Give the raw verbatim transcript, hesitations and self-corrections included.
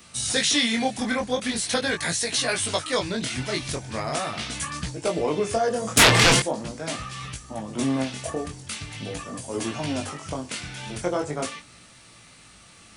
섹시 이목구비로 뽑힌 스타들 다 섹시할 수밖에 없는 이유가 있었구나. 일단 뭐 얼굴 사이즈는 크게 볼 수 없는데 어, 눈매, 코, 뭐 얼굴형이나 턱선 이 세 가지가